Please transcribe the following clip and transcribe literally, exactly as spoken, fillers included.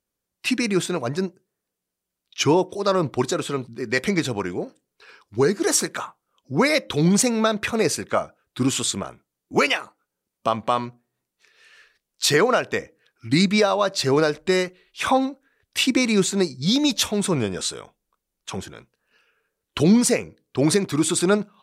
티베리우스는 완전 저 꼬다로운 보리자루처럼 내팽개쳐버리고 왜 그랬을까? 왜 동생만 편했을까? 드루소스만. 왜냐? 빰빰. 재혼할 때, 리비아와 재혼할 때 형 티베리우스는 이미 청소년이었어요. 청소년. 동생, 동생 드루소스는